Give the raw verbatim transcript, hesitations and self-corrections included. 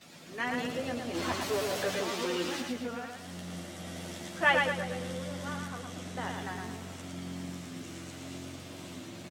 หน้านี้ก็ยังเห็นผันตัวไปเป็นบริเวณที่ว่าใครจะไปรู้ว่าเขาคิดแบบนั้น